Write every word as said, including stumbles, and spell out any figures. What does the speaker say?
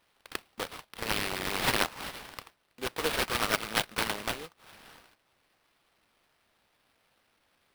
Bueno, eh, después de sacar una página de nueve de mayo.